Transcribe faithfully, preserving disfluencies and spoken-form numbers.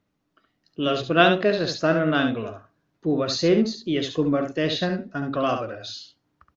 Les branques estan en angle, pubescents i es converteixen en glabres.